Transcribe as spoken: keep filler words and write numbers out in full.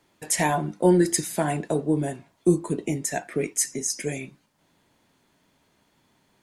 The town only to find a woman who could interpret his dream.